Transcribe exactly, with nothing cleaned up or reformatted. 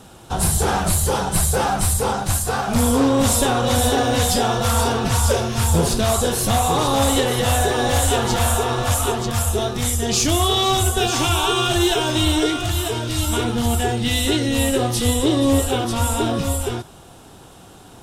موسر جلال افتاد سایه دادی نشون به هر یعنی مردونگی رو تو عمل